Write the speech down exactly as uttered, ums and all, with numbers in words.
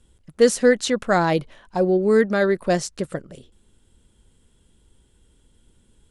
If this hurts your pride, I will word my request differently.